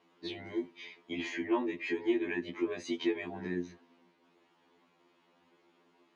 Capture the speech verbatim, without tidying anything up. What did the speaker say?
États-Unis, il fut l'un des pionniers de la diplomatie camerounaise.